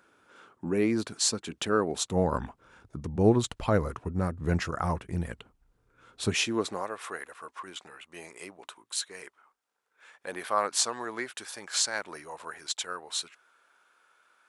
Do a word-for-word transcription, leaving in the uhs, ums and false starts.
raised such a terrible storm that the boldest pilot would not venture out in it. So she was not afraid of her prisoners being able to escape, and he found it some relief to think sadly over his terrible situation.